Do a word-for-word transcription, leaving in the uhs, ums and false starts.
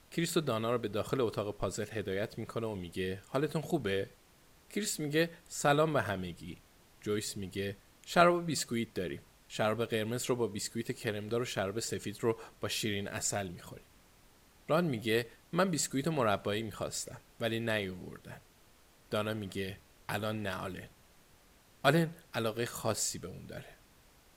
کریس دانا رو به داخل اتاق پازل هدایت میکنه و میگه حالتون خوبه؟ کریس میگه سلام به همگی. جویس میگه شراب و بیسکویت داریم. شراب قرمز رو با بیسکویت کرمدار و شراب سفید رو با شیرین عسل میخوریم. ران میگه من بیسکویت مربایی میخواستم ولی نیاوردن. دانا میگه الان نه آلن. آلن علاقه خاصی به اون داره.